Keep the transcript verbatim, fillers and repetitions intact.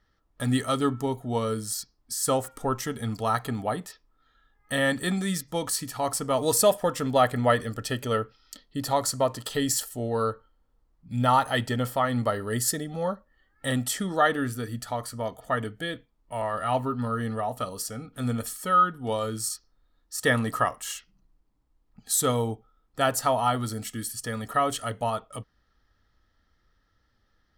and the other book was Self-Portrait in Black and White. And in these books, he talks about, well, Self-Portrait in Black and White in particular, he talks about the case for not identifying by race anymore. And two writers that he talks about quite a bit are Albert Murray and Ralph Ellison. And then a third was Stanley Crouch. So that's how I was introduced to Stanley Crouch. I bought a